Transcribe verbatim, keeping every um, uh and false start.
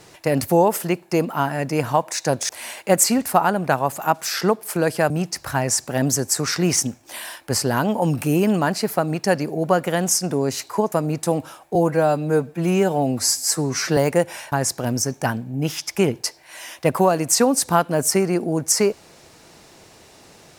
Der Entwurf liegt dem A R D-Hauptstadt. Er zielt vor allem darauf ab, Schlupflöcher Mietpreisbremse zu schließen. Bislang umgehen manche Vermieter die Obergrenzen durch Kurzvermietung oder Möblierungszuschläge. Die Preisbremse dann nicht gilt. Der Koalitionspartner C D U, C